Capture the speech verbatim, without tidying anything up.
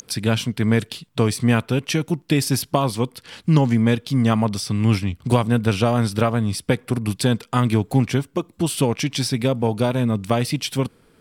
сегашните мерки. Той смята, че ако те се спазват, нови мерки няма да са нужни. Главният държавен здравен инспектор, доцент Ангел Кунчев, пък посочи, че сега България е на двадесет и четвърто